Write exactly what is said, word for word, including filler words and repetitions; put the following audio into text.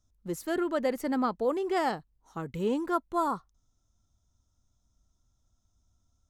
விஸ்வரூப தரிசனமா போனீங்க? அடேங்கப்பா!